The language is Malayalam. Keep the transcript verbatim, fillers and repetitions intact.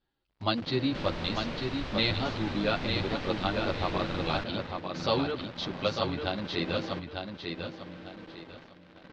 മഞ്ചരി ഫദ്നീസ്, മഞ്ചരി നേഹ ദൂബിയ എന്നിവരെ പ്രധാന കഥാപാത്രങ്ങളാക്കി സൗരഭ് ശുക്ല സംവിധാനം ചെയ്ത സംവിധാനം ചെയ്ത സംവിധാനം ചെയ്ത